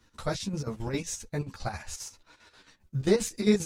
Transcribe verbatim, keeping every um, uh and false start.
questions of race and class. This is